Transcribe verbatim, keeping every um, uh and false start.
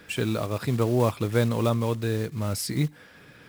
של ערכים ורוח לבין עולם מאוד מעשי.